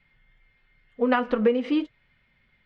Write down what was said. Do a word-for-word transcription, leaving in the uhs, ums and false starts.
Un altro beneficio